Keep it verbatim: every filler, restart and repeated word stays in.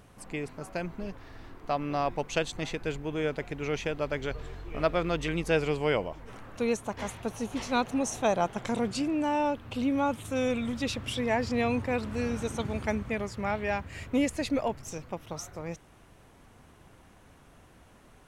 Jest następny, tam na Poprzecznej się też buduje takie dużo osiedla, także no na pewno dzielnica jest rozwojowa. Tu jest taka specyficzna atmosfera, taka rodzinna, klimat, ludzie się przyjaźnią, każdy ze sobą chętnie rozmawia, nie jesteśmy obcy po prostu.